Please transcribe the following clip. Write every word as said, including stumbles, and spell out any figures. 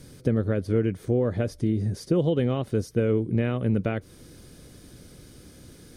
Democrats voted for Heastie, still holding office, though now in the back.